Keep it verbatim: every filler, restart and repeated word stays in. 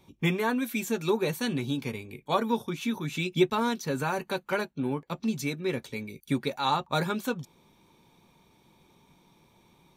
निन्यानवे फीसद लोग ऐसा नहीं करेंगे और वो खुशी खुशी ये पांच हजार का कड़क नोट अपनी जेब में रख लेंगे, क्योंकि आप और हम सब